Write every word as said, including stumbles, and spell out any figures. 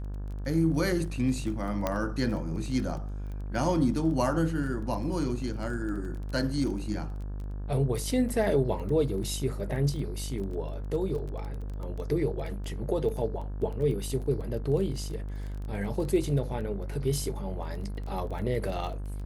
哎，我也挺喜欢玩电脑游戏的。然后你都玩的是网络游戏还是单机游戏啊？嗯，我现在网络游戏和单机游戏我都有玩，啊、我都有玩，只不过的话网网络游戏会玩的多一些，啊、然后最近的话呢，我特别喜欢玩啊、玩那个